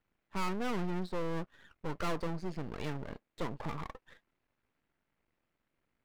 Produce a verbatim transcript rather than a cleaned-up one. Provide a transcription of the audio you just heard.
好，那我先说我高中是什么样的状况好了。